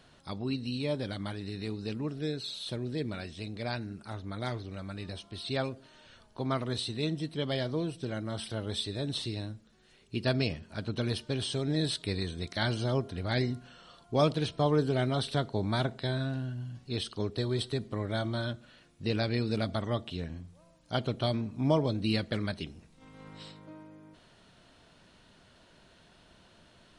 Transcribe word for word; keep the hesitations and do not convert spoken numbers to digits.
Avui dia, de la Mare de Déu de Lourdes, saludem a la gent gran, als malalts d'una manera especial, com als residents i treballadors de la nostra residència, i també a totes les persones que des de casa o treball o altres pobles de la nostra comarca escolteu este programa de la veu de la parròquia. A tothom, molt bon dia pel matí.